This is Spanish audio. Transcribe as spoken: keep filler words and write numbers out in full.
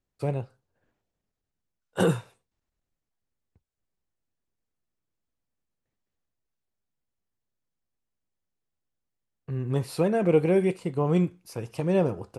Suena. Me suena, pero creo que es que como a mí, ¿sabéis que a mí no me gusta